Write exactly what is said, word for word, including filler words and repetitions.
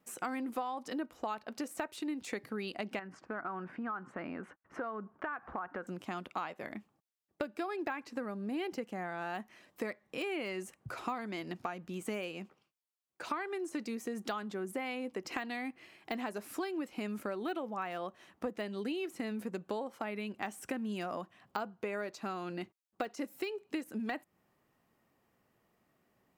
are involved in a plot of deception and trickery against their own fiancés, so that plot doesn't count either. But going back to the Romantic era, there is Carmen by Bizet. Carmen seduces Don José, the tenor, and has a fling with him for a little while, but then leaves him for the bullfighting Escamillo, a baritone. But to think this met